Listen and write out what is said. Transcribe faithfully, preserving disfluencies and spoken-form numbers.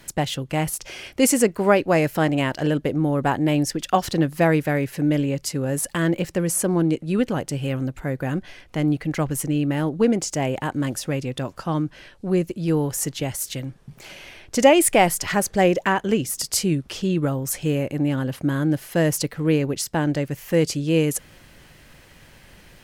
special guest. This is a great way of finding out a little bit more about names which often are very, very familiar to us. And if there is someone that you would like to hear on the programme, then you can drop us an email, women today at manx radio dot com, with your suggestion. Today's guest has played at least two key roles here in the Isle of Man. The first, a career which spanned over thirty years.